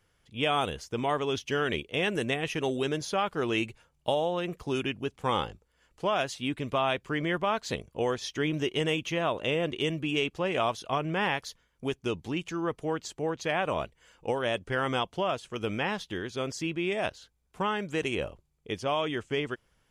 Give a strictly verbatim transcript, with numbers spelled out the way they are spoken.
Giannis, The Marvelous Journey, and the National Women's Soccer League, all included with Prime. Plus, you can buy Premier Boxing or stream the N H L and N B A playoffs on Max with the Bleacher Report Sports add-on, or add Paramount Plus for the Masters on C B S. Prime Video. It's all your favorite.